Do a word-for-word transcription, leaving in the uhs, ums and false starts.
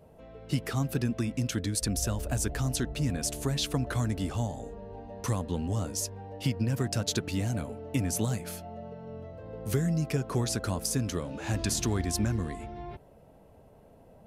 He confidently introduced himself as a concert pianist fresh from Carnegie Hall. Problem was, he'd never touched a piano in his life. Wernicke-Korsakoff syndrome had destroyed his memory.